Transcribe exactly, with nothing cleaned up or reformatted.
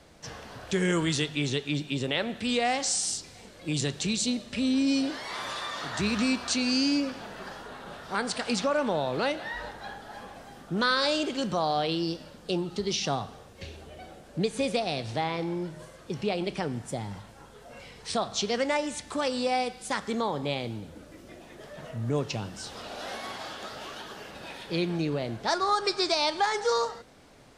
Do, he's, a, he's, a, he's an M P S, he's a T C P, D D T, and he's got them all, right? My little boy into the shop. Missus Evans is behind the counter. Thought she'd have a nice, quiet Saturday morning. No chance. In he went. Hello, Missus Evans.